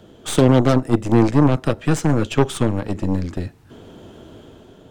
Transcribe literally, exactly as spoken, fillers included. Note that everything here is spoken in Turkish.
sonradan edinildi mi? Hatta piyasadan da çok sonra edinildi.